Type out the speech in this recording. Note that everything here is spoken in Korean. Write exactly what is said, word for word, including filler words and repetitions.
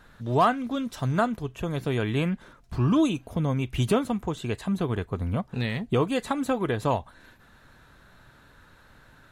무안군 전남도청에서 열린 블루 이코노미 비전 선포식에 참석을 했거든요. 네. 여기에 참석을 해서